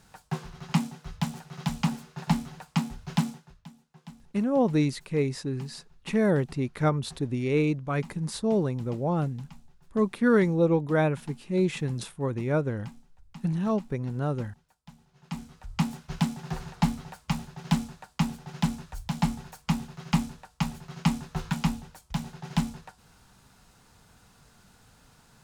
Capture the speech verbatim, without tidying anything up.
In all these cases, charity comes to the aid by consoling the one, procuring little gratifications for the other, and helping another.